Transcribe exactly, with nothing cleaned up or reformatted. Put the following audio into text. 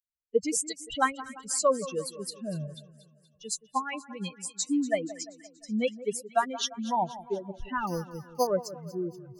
The distant clank of the soldiers was heard, just five minutes too late to make this vanished mob feel the power of authority and order.